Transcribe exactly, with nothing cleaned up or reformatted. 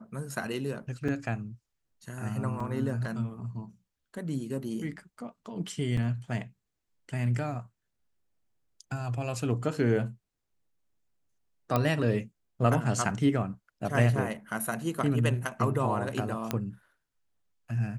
นักศึกษาได้เลือกเลือกเลือกกันใช่อ่าให้น้องๆได้เลือกกันเออเออก็ดีก็ดีอุ้ยก็ก็ก็โอเคนะแพลนแพลนก็อ่าพอเราสรุปก็คือตอนแรกเลยเราต้องหาสอ่าครับถานที่ก่อนอันดับใช่ใช่แรกเลยหาสถานที่ก่อนที่มันที่เป็นทั้ง เพียงพอ outdoor แล้วก็ ต่อละ indoor คนอ่าฮะ